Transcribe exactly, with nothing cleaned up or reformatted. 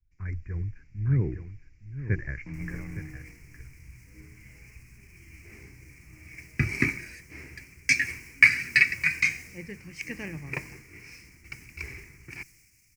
I don't know, I don't know, said Ashton-Kirk. Said Ashton-Kirk. 애들 더 시켜달라고 하겠다.